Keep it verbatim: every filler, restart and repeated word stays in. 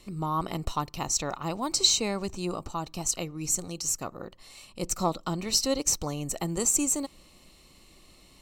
mom and podcaster, I want to share with you a podcast I recently discovered. It's called Understood Explains, and this season